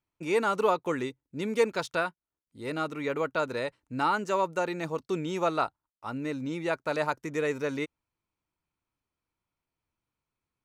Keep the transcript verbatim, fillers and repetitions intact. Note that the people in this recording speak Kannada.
ಏನಾದ್ರೂ ಆಗ್ಕೊಳ್ಳಿ, ನಿಮ್ಗೇನ್ ಕಷ್ಟ?! ಏನಾದ್ರೂ ಯಡ್ವಟ್ಟಾದ್ರೆ ನಾನ್ ಜವಾಬ್ದಾರಿನೇ ಹೊರ್ತು ನೀವಲ್ಲ, ಅಂದ್ಮೇಲ್ ನೀವ್ಯಾಕ್ ತಲೆ ಹಾಕ್ತಿದೀರ ಇದ್ರಲ್ಲಿ?!